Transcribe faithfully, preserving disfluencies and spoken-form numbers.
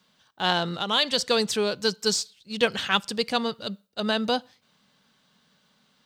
Um, and I'm just going through it. There's, there's, you don't have to become a, a, a member.